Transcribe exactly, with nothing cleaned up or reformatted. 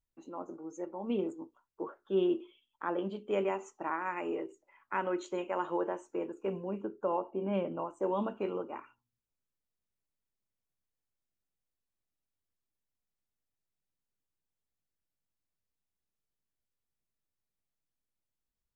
Nossa, Búzios é bom mesmo, porque além de ter ali as praias, à noite tem aquela Rua das Pedras, que é muito top, né? Nossa, eu amo aquele lugar.